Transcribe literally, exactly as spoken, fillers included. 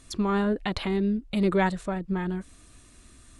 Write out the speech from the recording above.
smiled at him in a gratified manner.